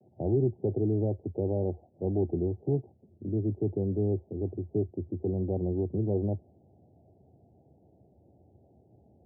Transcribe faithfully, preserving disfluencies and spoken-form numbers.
А выручка от реализации товаров, работ или услуг без учета эн дэ эс за предшествующий календарный год не должна